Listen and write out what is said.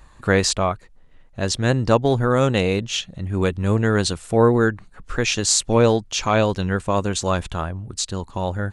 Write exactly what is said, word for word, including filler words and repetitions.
Greystock, as men double her own age, and who had known her as a forward, capricious, spoiled child in her father's lifetime, would still call her.